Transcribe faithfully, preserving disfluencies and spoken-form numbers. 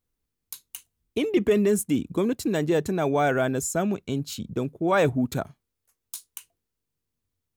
Independence Day, gwamnatin Najeriya tana ware ranar samun 'yanci don kowa ya huta.